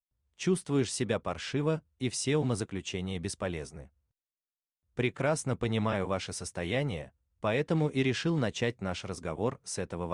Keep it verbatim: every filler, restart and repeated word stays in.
Чувствуешь себя паршиво, и все умозаключения бесполезны. Прекрасно понимаю ваше состояние, поэтому и решил начать наш разговор с этого вопроса.